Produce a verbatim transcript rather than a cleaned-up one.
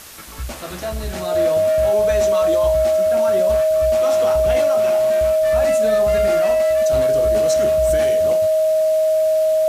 サブチャンネルもあるよ。ホームページもあるよ。ツイッターもあるよ。詳しくは概要欄から。毎日動画も出てるよ。チャンネル登録よろしく。せーの。